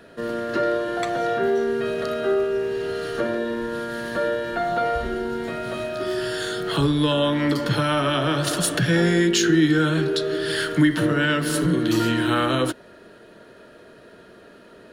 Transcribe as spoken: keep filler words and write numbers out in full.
Along the path of patriot, we prayerfully have